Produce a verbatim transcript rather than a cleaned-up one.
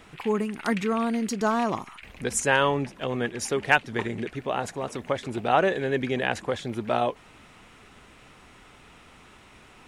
recording are drawn into dialogue. The sound element is so captivating that people ask lots of questions about it, and then they begin to ask questions about